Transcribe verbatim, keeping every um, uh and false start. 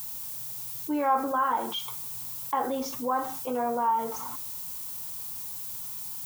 We are obliged, at least once in our lives,